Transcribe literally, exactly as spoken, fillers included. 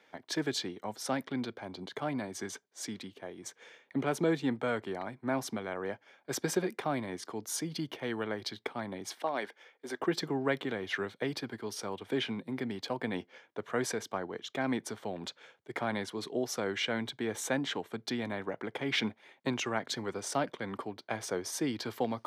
activity of cyclin-dependent kinases, C D Ks. In Plasmodium berghei, mouse malaria, a specific kinase called C D K-related kinase five is a critical regulator of atypical cell division in gametogeny, the process by which gametes are formed. The kinase was also shown to be essential for D N A replication, interacting with a cyclin called S O C to form a